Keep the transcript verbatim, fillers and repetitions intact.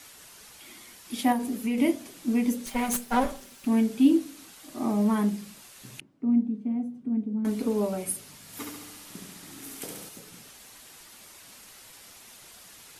Ich habe width, width chest twenty-one. twenty chest, twenty-one throwaways.